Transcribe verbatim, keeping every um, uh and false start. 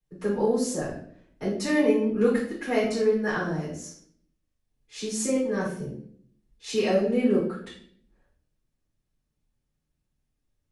at them also, and turning, looked the traitor in the eyes. She said nothing. She only looked.